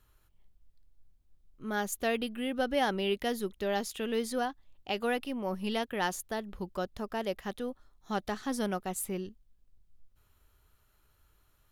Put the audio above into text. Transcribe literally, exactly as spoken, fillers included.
Master ডিগ্ৰীৰ বাবে America যুক্তৰাষ্ট্ৰলৈ যোৱা এগৰাকী মহিলাক ৰাস্তাত ভোকত থকা দেখাটো হতাশাজনক আছিল।